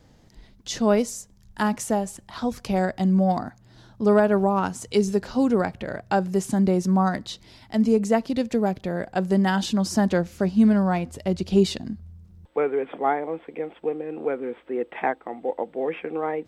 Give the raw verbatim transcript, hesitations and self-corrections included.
Choice, access, healthcare, and more. Loretta Ross is the co-director of This Sunday's March and the executive director of the National Center for Human Rights Education. Whether it's violence against women, whether it's the attack on bo- abortion rights,